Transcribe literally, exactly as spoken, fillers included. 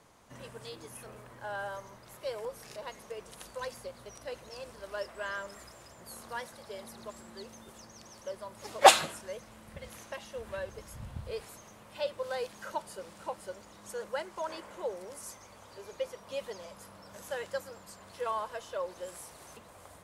People needed some um, skills. They had to be able to splice it. They've taken the end of the rope round and spliced it in, so we've got a loop which goes on to the hook nicely. But it's a special rope. It's, it's cable-laid cotton, cotton, so that when Bonnie pulls, there's a bit of give in it, and so it doesn't jar her shoulders.